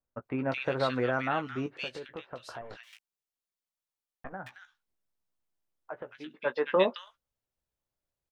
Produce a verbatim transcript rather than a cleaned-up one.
और तीन अक्षर का मेरा नाम, बीच कटे तो सब खाए, है ना। अच्छा बीच कटे तो